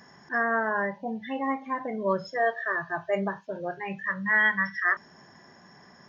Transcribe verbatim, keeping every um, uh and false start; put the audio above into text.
อ่า คงให้ได้แค่เป็น voucher ค่ะ กับเป็นบัตรส่วนลดในครั้งหน้านะคะ